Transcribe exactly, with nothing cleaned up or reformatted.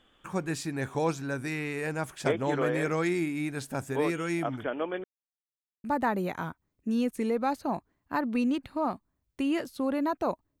Έρχονται συνεχώς, δηλαδή ένα αυξανόμενη ροή ή είναι σταθερή ροή? Αυξανόμενη. Badaria, niye syllabus ho, ar binit ho, tiye sure na to,